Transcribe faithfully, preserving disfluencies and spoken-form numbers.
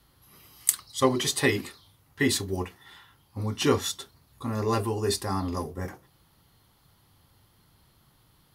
So we'll just take a piece of wood and we're just going to level this down a little bit.